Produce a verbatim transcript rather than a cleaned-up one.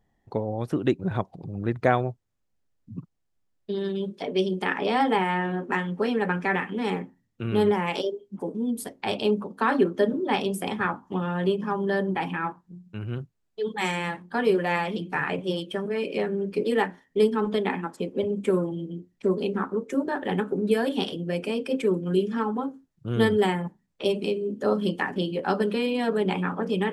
có dự định là học lên cao không? Ừ, tại vì hiện tại á, là bằng của em là bằng cao đẳng nè, nên Ừ. là em cũng sẽ- em cũng có dự tính là em sẽ học ờ, liên thông lên đại học. Ừ hứ. Nhưng mà có điều là hiện tại thì trong cái em, kiểu như là liên thông trên đại học thì bên trường trường em học lúc trước á, là nó cũng giới hạn về cái cái trường liên thông á, nên Ừ. là em em tôi hiện tại thì ở bên cái bên đại học á, thì nó